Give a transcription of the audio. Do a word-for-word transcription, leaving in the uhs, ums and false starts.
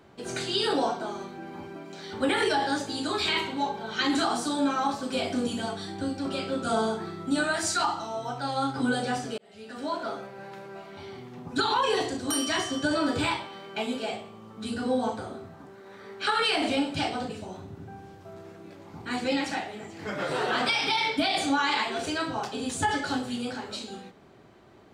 It's clean water. Whenever you are thirsty, you don't have to walk a hundred or so miles to get to the to, to get to the nearest shop or water cooler just to get a drink of water. So all you have to do is just to turn on the tap and you get drinkable water. How many have drank tap water before? Ah, very nice, right? Very nice. uh, that, that, that's why I love Singapore. It is such a convenient country.